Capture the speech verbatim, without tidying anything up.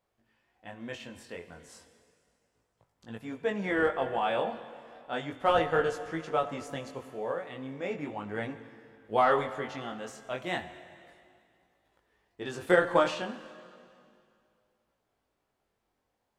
and mission statements. And if you've been here a while, uh, you've probably heard us preach about these things before, and you may be wondering, why are we preaching on this again? It is a fair question.